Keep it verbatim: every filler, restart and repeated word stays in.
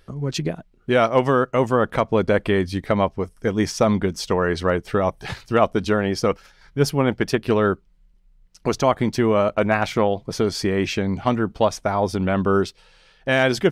what you got? Yeah, over over a couple of decades, you come up with at least some good stories, right, throughout throughout the journey. So this one in particular was talking to a, a national association, one hundred plus thousand members, and it's good